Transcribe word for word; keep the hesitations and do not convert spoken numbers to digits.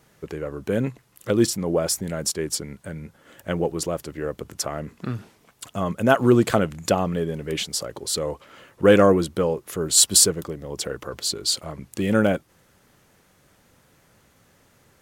that they've ever been, at least in the West, the United States, and and and what was left of Europe at the time. Mm. Um, and that really kind of dominated the innovation cycle. So radar was built for specifically military purposes. Um, the internet